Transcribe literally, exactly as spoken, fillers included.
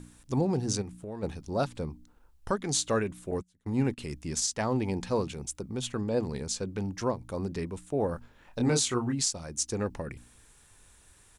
The moment his informant had left him, Perkins started forth to communicate the astounding intelligence that Mister Manlius had been drunk on the day before at Mister Reeside's dinner party.